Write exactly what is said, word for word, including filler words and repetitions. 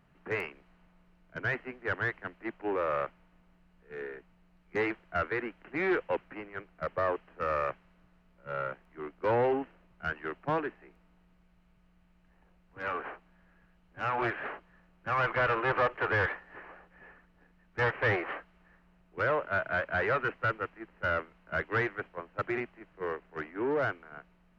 pain. And I think the American people uh, uh, gave a very clear opinion about uh, uh, your goals and your policy. Well, now we've now I've got to live up to their their faith. Well, I, I understand that it's a, a great responsibility for, for you, and uh,